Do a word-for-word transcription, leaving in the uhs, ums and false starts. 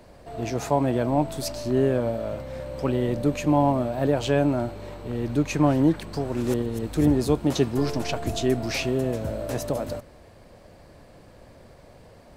Et je forme également tout ce qui est euh, pour les documents allergènes et documents uniques pour les, tous les autres métiers de bouche, donc charcutier, boucher, euh, restaurateur.